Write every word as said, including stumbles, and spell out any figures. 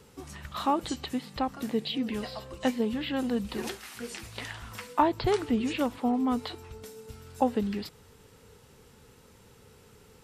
how to twist up the tubules, as I usually do. I take the usual format of a news.